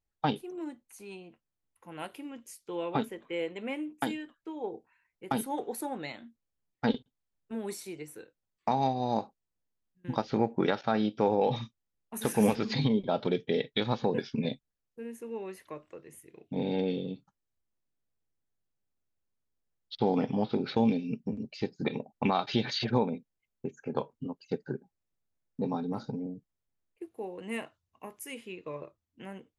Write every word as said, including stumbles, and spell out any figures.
はい。キムチかな、キムチと合はい。わせて、で、めんはい。つゆと、えっと、はい。そう、おそうめんはい。も美味しいです。ああ、なんかうん。すごく野菜と あ、そう食物繊そうそう。維が取れて良さそうですね。それすごい美味しかったですよ。えー、そうめん、もうすぐそうめんの季節でも、まあ、冷やしそうめんですけど、の季節でもありますね。結構ね、暑い日がなん